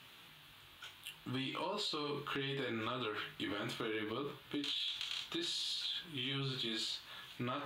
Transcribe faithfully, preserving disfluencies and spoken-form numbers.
We also create another event variable, which this uses not